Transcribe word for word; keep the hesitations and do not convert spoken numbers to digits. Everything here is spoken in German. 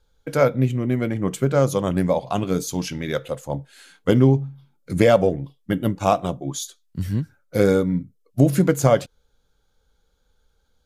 Twitter, nicht nur, nehmen wir nicht nur Twitter, sondern nehmen wir auch andere Social-Media-Plattformen. Wenn du Werbung mit einem Partner buchst, mhm. ähm, wofür bezahlt